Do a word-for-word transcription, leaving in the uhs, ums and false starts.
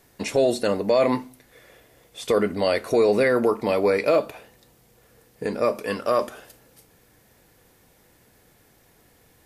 inch holes down the bottom. Started my coil there, worked my way up and up and up